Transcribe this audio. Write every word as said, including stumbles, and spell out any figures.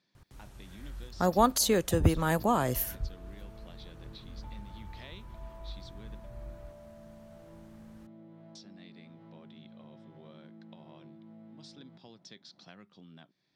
I want you to be my wife. Fascinating body of work on Muslim politics, clerical network.